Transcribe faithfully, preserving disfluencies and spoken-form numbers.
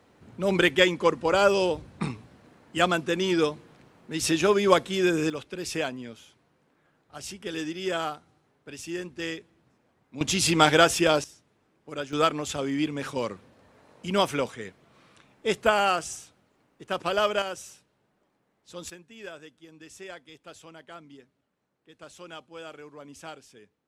Nombre que ha incorporado y ha mantenido. Me dice, yo vivo aquí desde los trece años. Así que le diría, presidente, muchísimas gracias por ayudarnos a vivir mejor. Y no afloje. Estas, estas palabras son sentidas de quien desea que esta zona cambie, que esta zona pueda reurbanizarse.